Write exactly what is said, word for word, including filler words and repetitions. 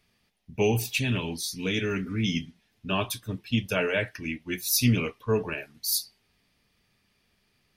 Both channels later agreed not to compete directly with similar programs.